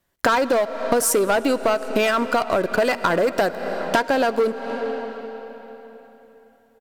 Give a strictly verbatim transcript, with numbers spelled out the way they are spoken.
कायदो हो सेवा दिवपाक हे आमकां अडखले आडयतात, ताका लागून